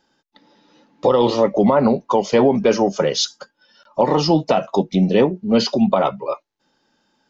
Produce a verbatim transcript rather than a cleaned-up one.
Però us recomano que el feu en pèsol fresc; el resultat que obtindreu no és comparable.